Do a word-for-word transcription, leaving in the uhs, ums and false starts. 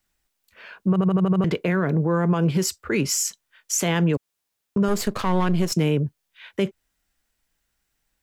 Moses and Aaron were among his priests, Samuel, those who call on his name. They